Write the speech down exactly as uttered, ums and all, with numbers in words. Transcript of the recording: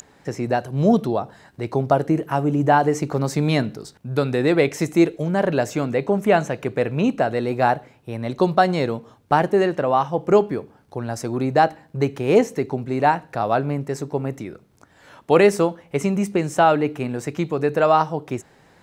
necesidad mutua de compartir habilidades y conocimientos, donde debe existir una relación de confianza que permita delegar en el compañero parte del trabajo propio, con la seguridad de que éste cumplirá cabalmente su cometido. Por eso es indispensable que en los equipos de trabajo que